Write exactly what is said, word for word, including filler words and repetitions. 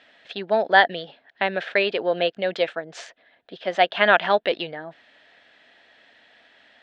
If you won't let me, I am afraid it will make no difference, because I cannot help it, you know.